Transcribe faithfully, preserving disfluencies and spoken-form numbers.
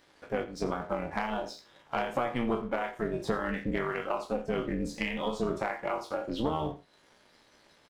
tokens that my opponent has. Uh, if I can whip it back for the turn, it can get rid of Elspeth tokens and also attack Elspeth as well.